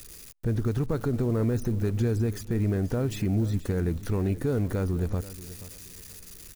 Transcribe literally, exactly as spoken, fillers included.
Pentru că trupa cântă un amestec de jazz experimental și muzică electronică, în cazul de față